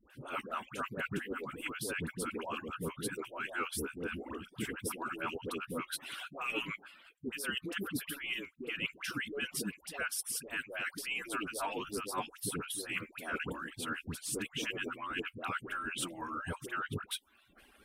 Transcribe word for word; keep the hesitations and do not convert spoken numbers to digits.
Uh, Donald Trump got treatment when he was sick, and so do a lot of other folks in the White House that, that were treatments that weren't available to other folks. Um, is there a difference between getting treatments and tests and vaccines, or is all is this all sort of same category? Is there a distinction in the mind of doctors or healthcare experts?